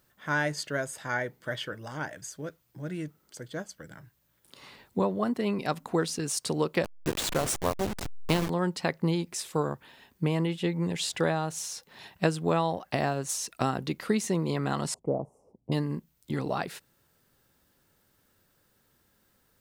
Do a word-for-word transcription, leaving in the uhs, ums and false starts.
high stress, high pressure lives. What what do you suggest for them? Well, one thing, of course, is to look at their stress levels and learn techniques for managing their stress, as well as uh, decreasing the amount of stress in your life.